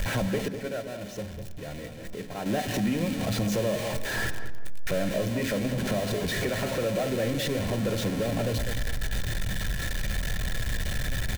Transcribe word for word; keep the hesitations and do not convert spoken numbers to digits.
حبيت الفرقه بقى نفسها، يعني اتعلقت بيهم عشان صلاح، فاهم قصدي؟ فممكن عشان كده حتى لو بعد ما يمشي هفضل اشجعهم على